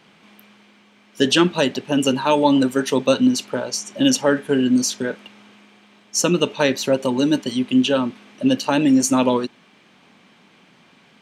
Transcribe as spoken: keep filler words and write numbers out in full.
The jump height depends on how long the virtual button is pressed and is hard-coded in the script. Some of the pipes are at the limit that you can jump, and the timing is not always